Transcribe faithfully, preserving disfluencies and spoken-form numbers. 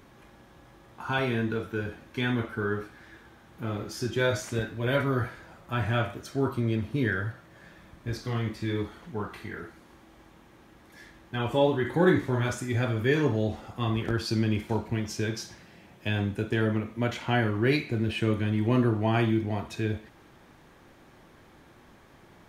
high end of the gamma curve uh, suggests that whatever I have that's working in here is going to work here. Now, with all the recording formats that you have available on the Ursa Mini four point six, and that they're at a much higher rate than the Shogun, you wonder why you'd want to